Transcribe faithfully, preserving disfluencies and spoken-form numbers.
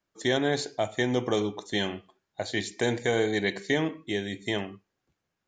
Haciendo producción, asistencia de dirección y edición.